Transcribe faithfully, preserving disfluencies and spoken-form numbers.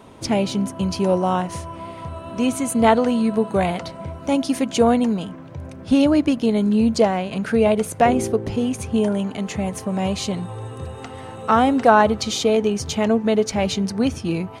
Expectations into your life. This is Natalie Ubel-Grant. Thank you for joining me. Here we begin a new day and create a space for peace, healing and transformation. I am guided to share these channeled meditations with you